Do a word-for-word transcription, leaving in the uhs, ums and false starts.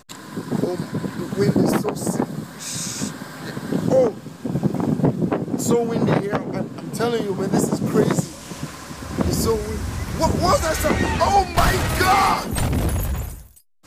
Oh, the wind is so sick. Oh, it's so windy here. I'm, I'm telling you, man, this is crazy. It's so windy. What was that sound? Oh my God!